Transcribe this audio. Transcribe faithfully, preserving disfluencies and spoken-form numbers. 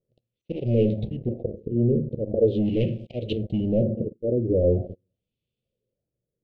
Tornei tipo confini tra Brasile, Argentina e Paraguay.